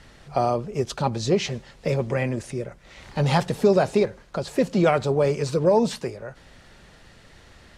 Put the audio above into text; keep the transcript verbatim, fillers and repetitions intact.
of its composition, they have a brand new theater. And they have to fill that theater, because fifty yards away is the Rose Theater.